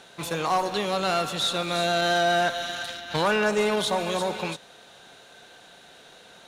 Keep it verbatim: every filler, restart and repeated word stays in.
في الأرض ولا في السماء هو الذي يصوركم